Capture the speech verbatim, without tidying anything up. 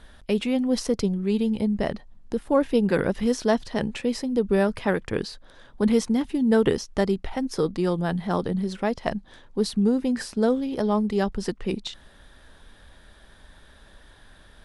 Adrian was sitting reading in bed, the forefinger of his left hand tracing the Braille characters, when his nephew noticed that the pencil the old man held in his right hand was moving slowly along the opposite page.